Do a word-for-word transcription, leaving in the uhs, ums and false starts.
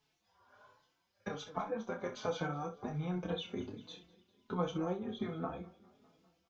Els pares d'aquest sacerdot tenien tres fills, dues noies i un noi.